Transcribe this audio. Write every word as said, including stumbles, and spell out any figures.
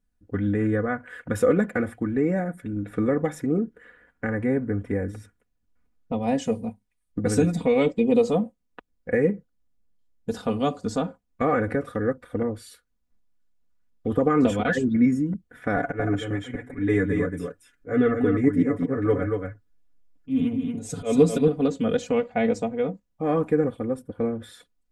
كلية بقى. بس اقول لك انا في كلية في, ال... في الاربع سنين انا جايب بامتياز. طب عايش والله. بس انت بدرس اتخرجت كده صح؟ ايه. اتخرجت صح؟ اه انا كده اتخرجت خلاص. وطبعا طب مش معايا عايش. انجليزي، فانا مش محتاج الكليه دلوقتي، لان انا كليتي يعتبر لغه. م- م- بس بس خلصت خلاص. كده خلاص، ما بقاش وراك حاجة صح كده؟ اه اه كده انا خلصت خلاص.